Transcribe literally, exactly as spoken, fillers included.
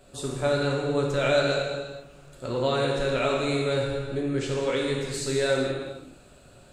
سبحانه وتعالى الغاية العظيمة من مشروعية الصيام